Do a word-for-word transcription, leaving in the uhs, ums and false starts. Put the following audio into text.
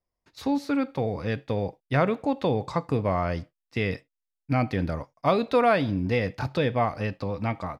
そうすると、えっと、やることを書く場合って、なんて言うんだろう、アウトラインで、例えば、えっと、なんか